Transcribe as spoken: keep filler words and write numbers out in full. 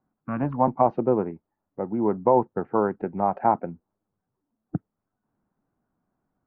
That is one possibility, but we would both prefer it did not happen.